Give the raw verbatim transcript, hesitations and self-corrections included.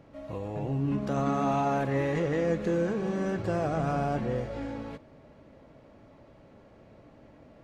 Om Tare Tare